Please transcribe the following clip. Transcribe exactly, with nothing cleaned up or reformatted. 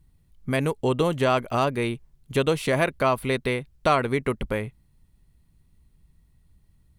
ਮੈਨੂੰ ਉਦੋਂ ਜਾਗ ਆ ਗਈ, ਜਦੋਂ ਸ਼ਹਿਰ ਕਾਫ਼ਲੇ ਤੇ ਧਾੜਵੀ ਟੁੱਟ ਪਏ.